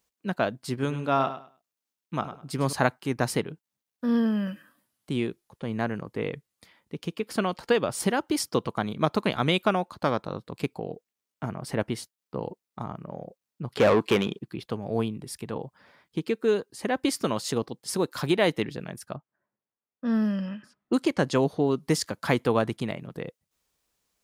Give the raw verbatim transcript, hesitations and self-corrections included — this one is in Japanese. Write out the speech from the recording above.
なんか自分が、まあ、自分をさらけ出せるうん。っていうことになるので、で結局その例えばセラピストとかに、まあ、特にアメリカの方々だと結構あのセラピストあののケアを受けに行く人も多いんですけど、結局セラピストの仕事ってすごい限られてるじゃないですか。うん。受けた情報でしか回答ができないので、